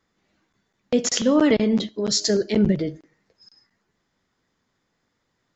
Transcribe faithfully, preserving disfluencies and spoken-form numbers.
Its lower end was still embedded.